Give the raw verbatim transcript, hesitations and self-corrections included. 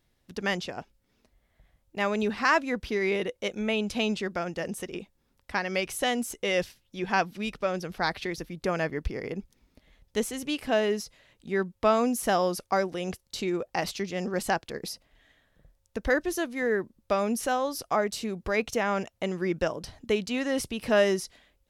dementia. Now, when you have your period, it maintains your bone density. Kind of makes sense if you have weak bones and fractures if you don't have your period. This is because your bone cells are linked to estrogen receptors. The purpose of your bone cells are to break down and rebuild. They do this because